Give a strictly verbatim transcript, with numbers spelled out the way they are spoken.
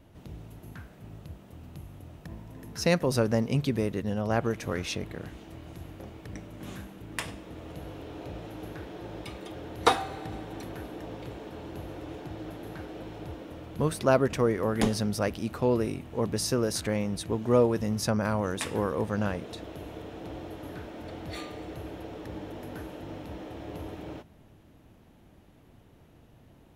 Samples are then incubated in a laboratory shaker. Most laboratory organisms like E. coli or Bacillus strains will grow within some hours or overnight.